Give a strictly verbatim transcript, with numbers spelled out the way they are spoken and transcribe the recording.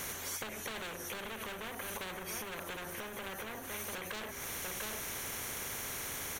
sektore herrikoiak koalizio edo fronte batean elkar elkar